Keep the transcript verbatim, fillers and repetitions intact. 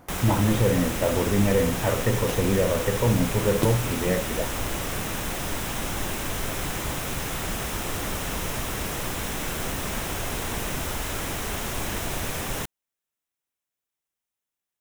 magnesioaren eta burdinaren arteko segida bateko muturreko kideak dira.